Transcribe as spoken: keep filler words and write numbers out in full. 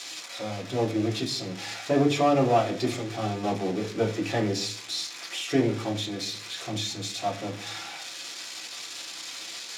uh, Dorothy Richardson. They were trying to write a different kind of novel that, that became this stream of consciousness, consciousness type of